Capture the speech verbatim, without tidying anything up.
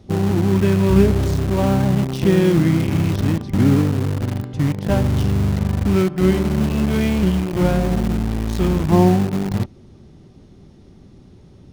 Ooh, them lips like cherries, it's good to touch the green, green grass of home.